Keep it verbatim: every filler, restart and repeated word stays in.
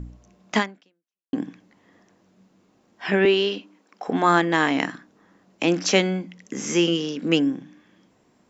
Tan Kim Ching, Hri Kumar Nair, and Chen Zhiming.